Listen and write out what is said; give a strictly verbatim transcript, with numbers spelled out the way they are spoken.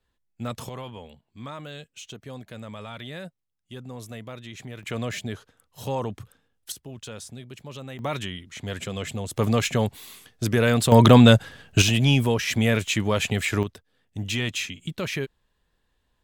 nad chorobą. Mamy szczepionkę na malarię, jedną z najbardziej śmiercionośnych chorób współczesnych, być może najbardziej śmiercionośną, z pewnością zbierającą ogromne żniwo śmierci właśnie wśród dzieci. I to się